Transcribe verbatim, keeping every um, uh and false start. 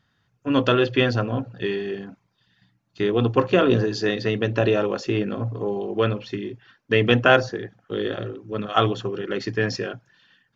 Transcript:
Uno tal vez piensa, ¿no? Eh, que, bueno, ¿por qué alguien se, se- se inventaría algo así, ¿no? O, bueno, si de inventarse, fue, al- bueno, algo sobre la existencia